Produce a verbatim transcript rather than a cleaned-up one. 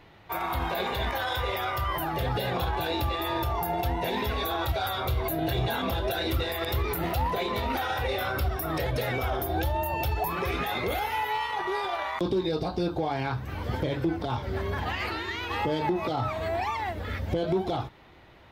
Tôi liều thắt tư quài à Peduka Peduka Peduka